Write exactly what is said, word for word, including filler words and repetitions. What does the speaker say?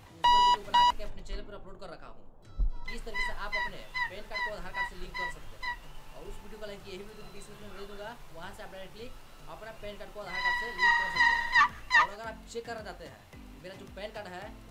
Video बना करके अपने चैनल पर अपलोड कर रखा हूँ। इस तरीके से आप अपने पैन कार्ड को आधार कार्ड से लिंक कर सकते हैं और उस वीडियो का लिंक यही वीडियो डिस्क्रिप्शन में दे दूँगा, वहाँ से आप डायरेक्टली अपना पैन कार्ड को आधार कार्ड से लिंक कर सकते हैं। और अगर आप चेक करना चाहते हैं मेरा जो पैन कार्ड है